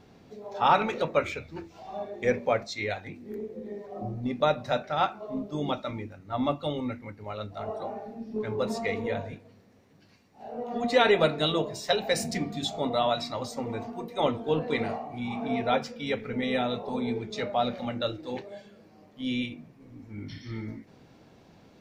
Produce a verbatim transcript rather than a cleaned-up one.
ధార్మిక పరిషత్ను ఏర్పాటు చేయాలి. నిబద్ధత, హిందూ మతం మీద నమ్మకం ఉన్నటువంటి వాళ్ళని దాంట్లో మెంబర్స్గా వెయ్యాలి. పూజారి వర్గంలో ఒక సెల్ఫ్ ఎస్టీమ్ తీసుకొని రావాల్సిన అవసరం ఉంది. పూర్తిగా వాళ్ళు కోల్పోయినారు. ఈ ఈ రాజకీయ ప్రమేయాలతో, ఈ వచ్చే పాలక మండలితో, ఈ